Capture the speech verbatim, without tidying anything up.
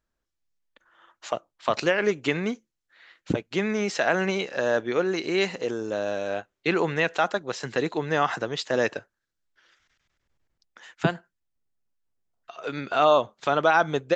ف... فطلع لي الجني. فالجني سألني، آه، بيقول لي ايه ال... آه، ايه الأمنية بتاعتك، بس انت ليك أمنية واحدة مش ثلاثة. فانا أم- اه فانا بقى قاعد